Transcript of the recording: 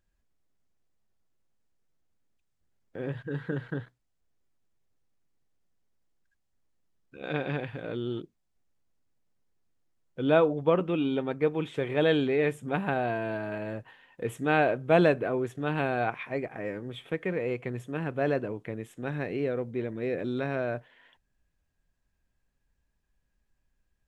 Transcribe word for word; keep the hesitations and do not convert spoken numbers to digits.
ال- لا، وبرضو لما جابوا الشغالة اللي هي اسمها اسمها بلد او اسمها حاجة مش فاكر، هي كان اسمها بلد او كان اسمها ايه يا ربي، لما هي قال لها